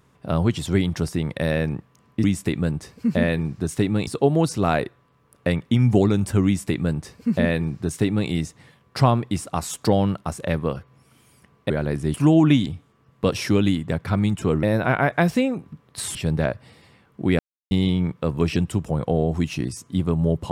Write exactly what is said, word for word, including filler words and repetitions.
uh, which is very interesting. And it's a restatement. And the statement is almost like an involuntary statement. And the statement is, Trump is as strong as ever. Realization. Slowly but surely, they're coming to a... And I, I think that we are seeing a version two point oh, which is even more powerful.